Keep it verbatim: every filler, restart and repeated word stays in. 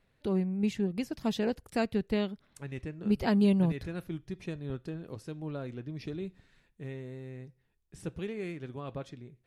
או אם מישהו הרגיז אותך, שאלות קצת יותר אתן, מתעניינות. אני אתן אפילו טיפ שאני נותן, עושה מול הילדים שלי, אה, ספרי לי, לדוגמה הבת שלי,